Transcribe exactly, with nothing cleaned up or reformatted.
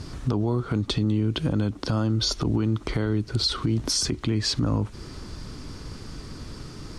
The war continued, and at times the wind carried the sweet, sickly smell of